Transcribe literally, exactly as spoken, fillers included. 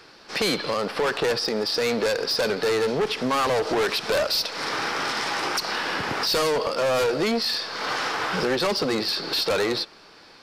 Compete on forecasting the same set of data, and which model works best. So uh, these, the results of these studies